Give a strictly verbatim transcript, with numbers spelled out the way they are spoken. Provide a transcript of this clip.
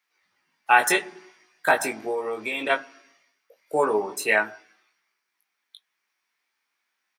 Ate kati ggwe olwo ogenda kukola otya?